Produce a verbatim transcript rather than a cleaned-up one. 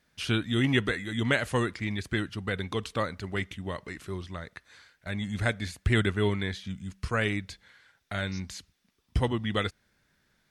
So you're in your bed, you're metaphorically in your spiritual bed, and God's starting to wake you up. It feels like, and you, you've had this period of illness. You, you've prayed, and probably by the